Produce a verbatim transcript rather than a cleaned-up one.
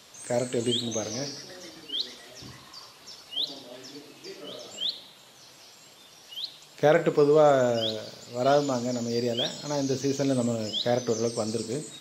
Carrot எப்படி இருக்குன்னு பாருங்கள். கேரட்டு பொதுவாக வராதுமாங்க நம்ம ஏரியாவில், ஆனால் இந்த சீசனில் நம்ம கேரட் ஓரளவுக்கு வந்திருக்கு.